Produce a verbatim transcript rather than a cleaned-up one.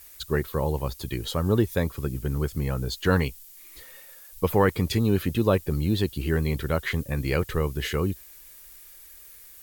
It's great for all of us to do. So I'm really thankful that you've been with me on this journey. Before I continue, if you do like the music you hear in the introduction and the outro of the show, you